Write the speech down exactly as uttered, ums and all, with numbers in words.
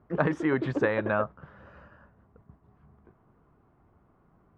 I see what you're saying now.